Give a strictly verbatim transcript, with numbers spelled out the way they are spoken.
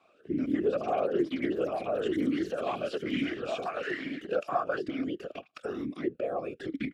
Um, I barely to eat